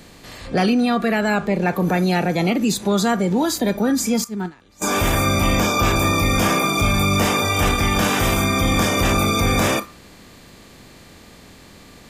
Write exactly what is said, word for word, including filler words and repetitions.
La línia operada per la companyia Ryanair disposa de dues freqüències setmanals.